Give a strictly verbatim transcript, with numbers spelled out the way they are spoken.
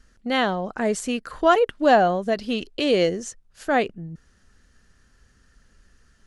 Now I see quite well that he is frightened.